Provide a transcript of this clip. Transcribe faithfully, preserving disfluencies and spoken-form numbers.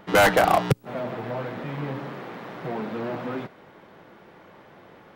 Back out.